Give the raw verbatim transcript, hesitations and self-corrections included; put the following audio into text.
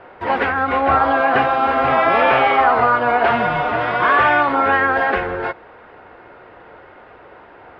'Cause I'm a wanderer, yeah, a wanderer. I roam around.